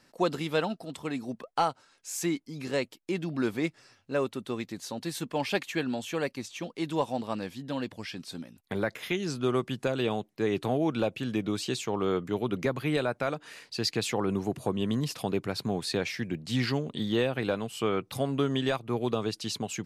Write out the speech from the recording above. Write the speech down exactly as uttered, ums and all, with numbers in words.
quadrivalent contre les groupes A, C, Y et W. La Haute Autorité de Santé se penche actuellement sur la question et doit rendre un avis dans les prochaines semaines. La crise de l'hôpital est en, est en haut de la pile des dossiers sur le bureau de Gabriel Attal. C'est ce qu'assure le nouveau Premier ministre en déplacement au C H U de Dijon hier. Il annonce trente-deux milliards d'euros d'investissement supplémentaires